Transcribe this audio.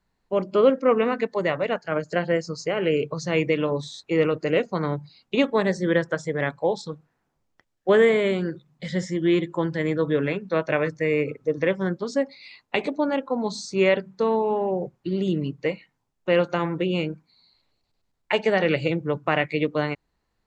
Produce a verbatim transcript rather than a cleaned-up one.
por todo el problema que puede haber a través de las redes sociales, o sea, y de los, y de los teléfonos. Ellos pueden recibir hasta ciberacoso, pueden recibir contenido violento a través de- del teléfono. Entonces, hay que poner como cierto límite, pero también hay que dar el ejemplo para que ellos puedan.